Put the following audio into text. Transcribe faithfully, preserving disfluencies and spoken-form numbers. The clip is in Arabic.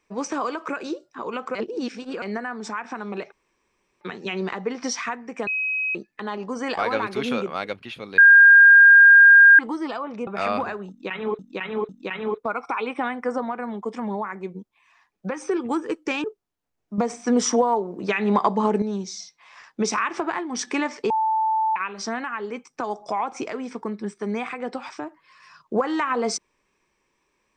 بص هقول لك رايي هقول لك رايي في ان انا مش عارفه، انا ملا... يعني ما قابلتش حد كان. انا الجزء ما الاول عجبتوش عجبني ولا جدا، ما عجبكيش ولا ايه؟ الجزء الاول جدا بحبه اه قوي يعني و- يعني و- يعني واتفرجت عليه كمان كذا مره من كتر ما هو عجبني. بس الجزء التاني بس مش واو، يعني ما ابهرنيش. مش عارفه بقى المشكله في ايه، علشان انا عليت توقعاتي قوي فكنت مستنيه حاجه تحفه، ولا علشان